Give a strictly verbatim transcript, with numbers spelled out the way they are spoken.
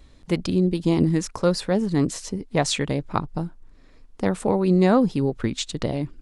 The dean began his close residence yesterday, Papa. Therefore we know he will preach today.